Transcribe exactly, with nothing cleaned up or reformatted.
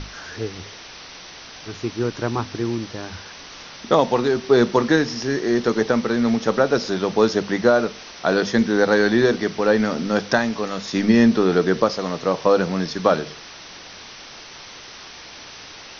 No sé qué otra más pregunta. No, ¿por qué, ¿por qué decís esto que están perdiendo mucha plata? ¿Se lo podés explicar al oyente de Radio Líder que por ahí no, no está en conocimiento de lo que pasa con los trabajadores municipales?